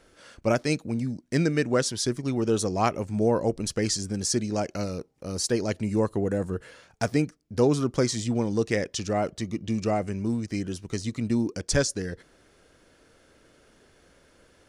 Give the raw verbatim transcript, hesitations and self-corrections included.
But I think when you in the Midwest specifically, where there's a lot of more open spaces than a city like uh, a state like New York or whatever, I think those are the places you want to look at to drive to do drive-in movie theaters, because you can do a test there.